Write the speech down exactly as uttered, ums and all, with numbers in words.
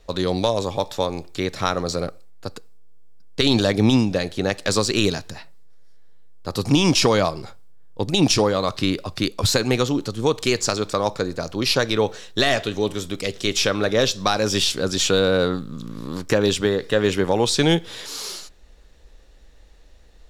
stadionba, az a hatvankét-három ezer, tehát tényleg mindenkinek ez az élete. Tehát ott nincs olyan, ott nincs olyan, aki, aki még az új, tehát volt kétszázötven akkreditált újságíró, lehet, hogy volt közöttük egy-két semleges, bár ez is, ez is kevésbé, kevésbé valószínű.